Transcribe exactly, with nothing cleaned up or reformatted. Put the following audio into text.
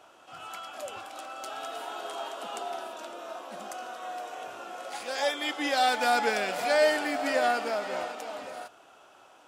خیلی بیادبه، خیلی بیادبه.